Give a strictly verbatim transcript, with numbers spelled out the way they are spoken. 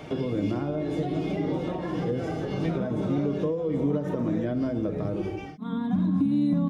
De nada, es tranquilo todo y dura hasta mañana en la tarde.